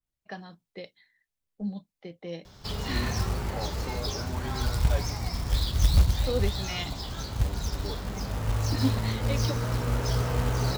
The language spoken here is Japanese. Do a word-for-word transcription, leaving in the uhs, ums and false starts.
かなって思ってて。そうですね。え、きょ